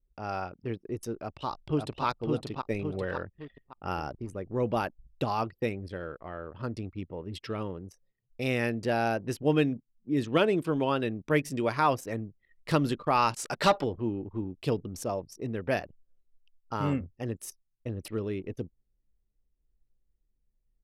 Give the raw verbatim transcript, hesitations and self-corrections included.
uh, there's it's a, a po- post-apocalyptic a po- thing post-apo- where uh, these like robot dog things are are hunting people, these drones, and uh, this woman is running from one and breaks into a house and comes across a couple who who killed themselves in their bed, um, mm. and it's and it's really it's a